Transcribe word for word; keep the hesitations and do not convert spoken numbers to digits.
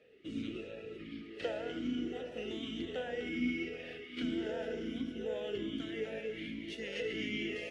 Tan mất ngón tay, tan ngón tay chỉ